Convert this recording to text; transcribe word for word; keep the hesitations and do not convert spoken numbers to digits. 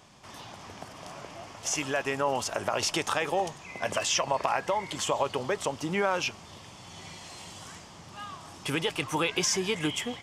S'il la dénonce, elle va risquer très gros. Elle ne va sûrement pas attendre qu'il soit retombé de son petit nuage. Tu veux dire qu'elle pourrait essayer de le tuer?